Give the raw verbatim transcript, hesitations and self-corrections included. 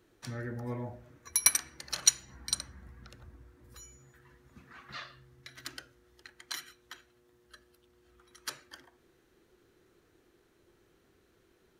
Mira qué modelo.